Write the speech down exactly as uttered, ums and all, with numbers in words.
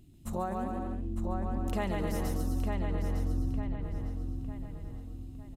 Freuen, freuen, keine Lust, keine Lust, keine Lust, keine Lust.